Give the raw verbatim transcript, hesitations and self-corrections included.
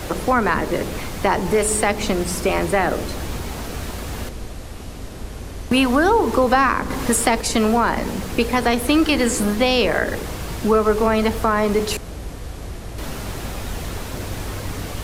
formatted that this section stands out. We will go back to section one because I think it is there where we're going to find the truth.